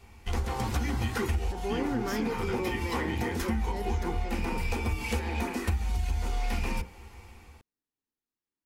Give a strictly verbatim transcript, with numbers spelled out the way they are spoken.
The boy reminded the old man that he had said something about